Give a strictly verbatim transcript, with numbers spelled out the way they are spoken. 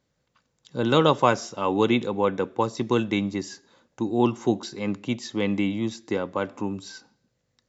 A lot of us are worried about the possible dangers to old folks and kids when they use their bathrooms.